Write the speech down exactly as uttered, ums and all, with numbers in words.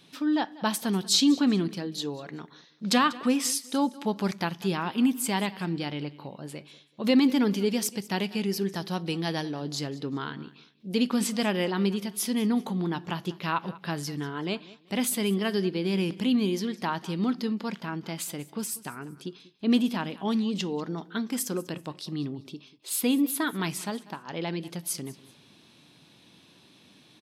bastano cinque minuti al giorno. Già questo può portarti a iniziare a cambiare le cose. Ovviamente non ti devi aspettare che il risultato avvenga dall'oggi al domani. Devi considerare la meditazione non come una pratica occasionale. Per essere in grado di vedere i primi risultati è molto importante essere costanti e meditare ogni giorno, anche solo per pochi minuti, senza mai saltare la meditazione.